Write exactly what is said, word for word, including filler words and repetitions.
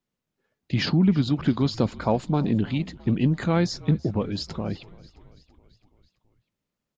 Die Schule besuchte Gustav Kauffmann in Ried im Innkreis in Oberösterreich.